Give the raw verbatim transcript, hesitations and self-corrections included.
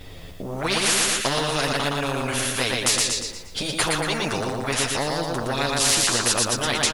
With of an unknown fate, he commingled with all the wild secrets of the night.